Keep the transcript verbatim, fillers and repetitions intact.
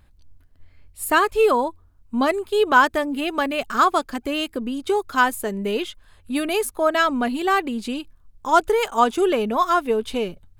સાથીઓ, મન કી બાત અંગે મને આ વખતે એક બીજો ખાસ સંદેશ યુનેસ્કોના મહિલા ડીજી ઔદ્રે ઑજુલેનો આવ્યો છે.